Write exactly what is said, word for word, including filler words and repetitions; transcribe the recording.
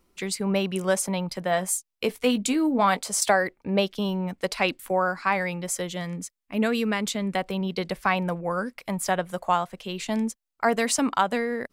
who may be listening to this, if they do want to start making the type four hiring decisions, I know you mentioned that they need to define the work instead of the qualifications. Are there some other